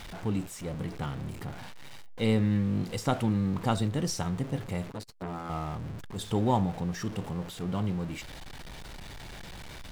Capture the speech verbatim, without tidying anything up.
polizia britannica. E, è stato un caso interessante perché questa, questo uomo conosciuto con lo pseudonimo di